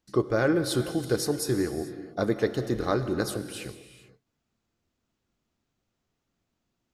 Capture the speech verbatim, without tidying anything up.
Épiscopal se trouve à San Severo, avec la cathédrale de l'Assomption.